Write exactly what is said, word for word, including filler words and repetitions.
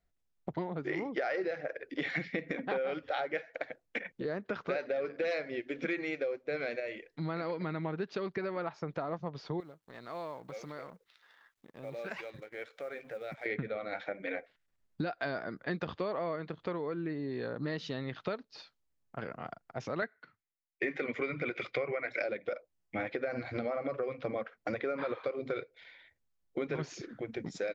مظبوط. يا ايه ده؟ يعني انت قلت حاجه. يعني انت لا، اختار. ده قدامي بترين، ايه ده قدام عينيا. ما انا ما انا ما رضيتش اقول كده ولا احسن تعرفها بسهوله يعني، اه بس طب ما يعني ف... خلاص، يلا كده اختار انت بقى حاجه كده وانا هخمنك. لا. آه، انت اختار، اه انت اختار وقول لي. آه، ماشي يعني اخترت. أ- اسالك. انت المفروض انت اللي تختار وانا اسالك بقى. معنى كده ان احنا معانا مره وانت مره، انا كده انا اللي اختار وانت وانت اللي بص كنت بتسال.